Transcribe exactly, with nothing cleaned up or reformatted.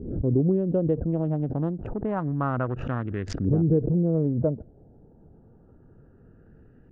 노무현 전 대통령을 향해서는 초대 악마라고 주장하기도 했습니다. 전 대통령을 일단